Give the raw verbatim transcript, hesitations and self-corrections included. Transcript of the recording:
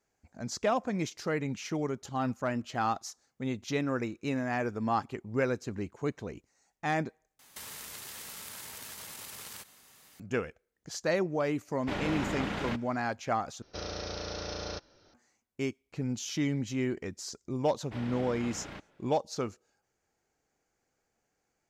And scalping is trading shorter time frame charts when you're generally in and out of the market relatively quickly. And do it. Stay away from anything from one hour charts. It consumes you. It's lots of noise, lots of